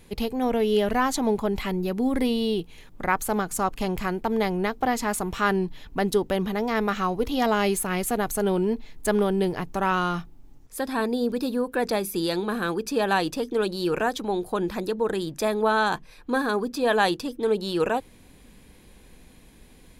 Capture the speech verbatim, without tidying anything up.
เทคโนโลยีราชมงคลธัญบุรีรับสมัครสอบแข่งขันตำแหน่งนักประชาสัมพันธ์บรรจุเป็นพนักงานมหาวิทยาลัยสายสนับสนุนจำนวนหนึ่งอัตราสถานีวิทยุกระจายเสียงมหาวิทยาลัยเทคโนโลยีราชมงคลธัญบุรีแจ้งว่ามหาวิทยาลัยเทคโนโลยีราช